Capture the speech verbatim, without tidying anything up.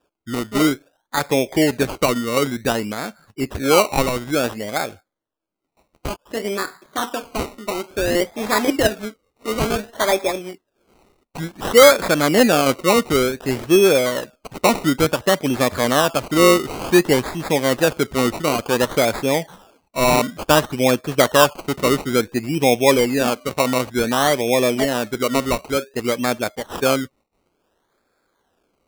Le deux, à ton cours d'espagnol également. Et trois, à la vie en général. Absolument, cent pour cent. Donc, euh, c'est jamais perdu. C'est jamais du travail perdu. Ça, ça m'amène à un point que, que je veux, euh, je pense que c'est important pour les entraîneurs, parce que là, je sais que s'ils sont rendus à ce point-ci dans la conversation, euh, je pense qu'ils vont être tous d'accord sur tout ça, sur L T D, ils vont voir le lien entre performance du nerf, ils vont voir le lien entre développement de leur pilote, développement de la personne.